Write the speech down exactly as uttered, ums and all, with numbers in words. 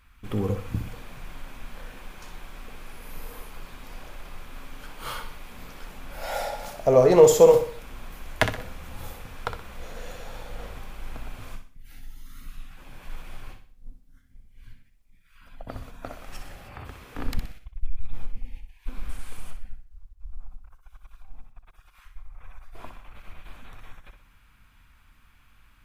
futuro. Allora, io non sono